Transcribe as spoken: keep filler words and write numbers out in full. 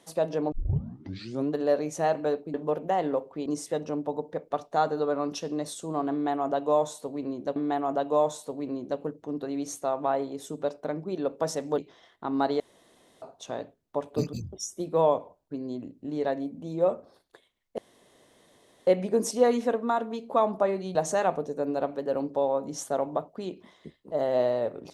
spiagge molto... Ci sono delle riserve qui del bordello, quindi spiagge un poco più appartate dove non c'è nessuno nemmeno ad agosto, quindi da, nemmeno ad agosto, quindi da quel punto di vista vai super tranquillo. Poi se vuoi a Maria, cioè porto turistico, quindi l'ira di Dio. E vi consiglio di fermarvi qua un paio di la sera, potete andare a vedere un po' di sta roba qui. Eh,